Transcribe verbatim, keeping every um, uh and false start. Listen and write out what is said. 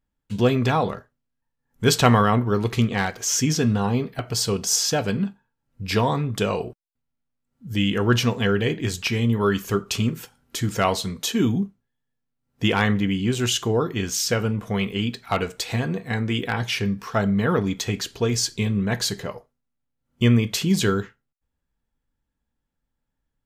Blaine Dowler. This time around, we're looking at Season nine, Episode seven, John Doe. The original air date is January thirteenth, two thousand two. The IMDb user score is seven point eight out of ten, and the action primarily takes place in Mexico. In the teaser,